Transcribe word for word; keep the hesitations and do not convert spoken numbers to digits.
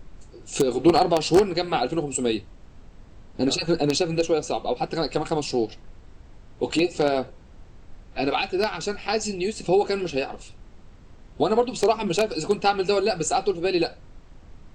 في غضون اربع شهور نجمع ألفين وخمسمية. انا شايف انا شايف ان ده شويه صعب، او حتى كمان خمس شهور. اوكي، ف انا بعت ده عشان حاسس ان يوسف هو كان مش هيعرف، وانا برضو بصراحه مش عارف اذا كنت هعمل ده ولا لا، بس قعدت اقول في بالي لا